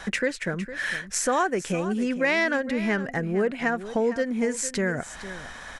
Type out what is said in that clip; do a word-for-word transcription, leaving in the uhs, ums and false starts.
Tristram, Tristram saw the king, saw the he king, ran unto him and would have holden his stirrup.